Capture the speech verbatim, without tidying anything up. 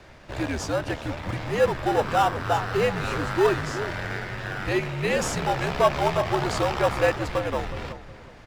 O interessante é que o primeiro colocado da M X dois tem nesse momento a nona posição, que é o Fred Espanhol.